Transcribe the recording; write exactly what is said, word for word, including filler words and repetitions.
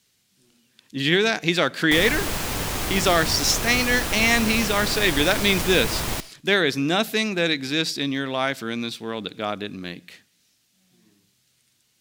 Did you hear that? He's our creator, he's our sustainer, and he's our savior. That means this: there is nothing that exists in your life or in this world that God didn't make.